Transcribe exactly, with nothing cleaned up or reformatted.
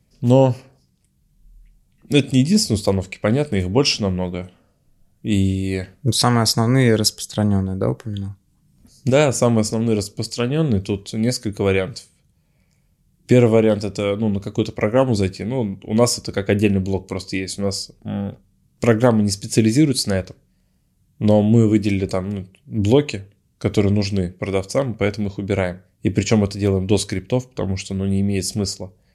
Но это не единственные установки, понятно, их больше намного. И... Ну, самые основные и распространенные, да, упомянул? Да, самые основные распространенные. Тут несколько вариантов. Первый вариант – это ну, на какую-то программу зайти. Ну, у нас это как отдельный блок просто есть. У нас м- программы не специализируются на этом, но мы выделили там ну, блоки, которые нужны продавцам, поэтому их убираем. И причем это делаем до скриптов, потому что ну, не имеет смысла